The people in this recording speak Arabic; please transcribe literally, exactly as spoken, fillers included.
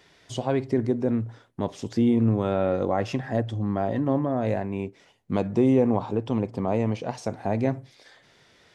صحابي كتير جدا مبسوطين و... وعايشين حياتهم، مع ان هم يعني ماديا وحالتهم الاجتماعية مش احسن حاجة.